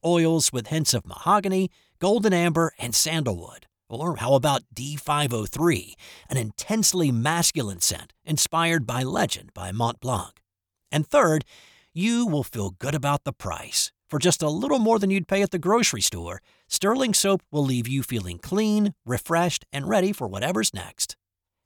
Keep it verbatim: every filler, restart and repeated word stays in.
oils with hints of mahogany, golden amber, and sandalwood. Or how about D five oh three, an intensely masculine scent inspired by Legend by Mont Blanc. And third, you will feel good about the price. For just a little more than you'd pay at the grocery store, Sterling Soap will leave you feeling clean, refreshed, and ready for whatever's next.